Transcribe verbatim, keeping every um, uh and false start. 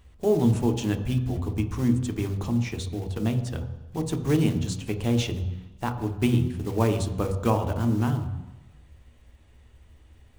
All unfortunate people could be proved to be unconscious automata. What a brilliant justification that would be for the ways of both God and man.